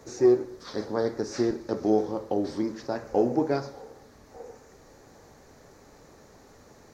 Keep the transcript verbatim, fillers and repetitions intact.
Ser, é que vai aquecer a borra ou o vinho que está, ou o bagaço.